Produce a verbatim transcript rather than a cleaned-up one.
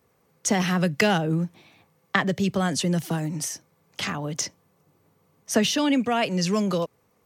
to have a go at the people answering the phones. Coward. So Sean in Brighton has rung up